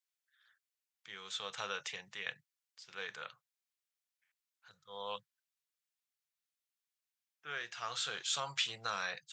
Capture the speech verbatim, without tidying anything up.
比如说它的甜点之类的，很多对糖水、双皮奶、